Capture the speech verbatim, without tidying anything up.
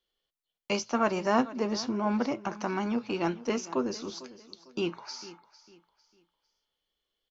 Esta variedad debe su nombre al tamaño gigantesco de sus higos.